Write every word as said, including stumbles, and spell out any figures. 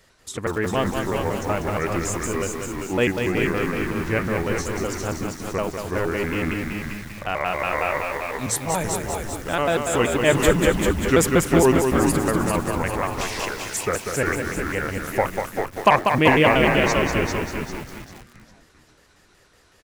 Every month for a long time, I just this lately, in general, this has felt very inspired. That's like every just before the first of every month, I'm like, oh shit, it's that thing again. Fuck, fuck, fuck me, I guess.